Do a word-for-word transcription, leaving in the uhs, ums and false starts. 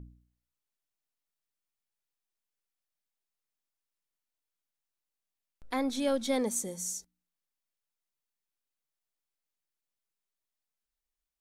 Angiogenesis.